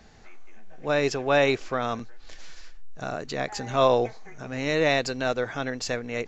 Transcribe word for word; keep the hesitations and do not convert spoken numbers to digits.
ways away from uh, Jackson Hole. I mean, it adds another one hundred seventy-eight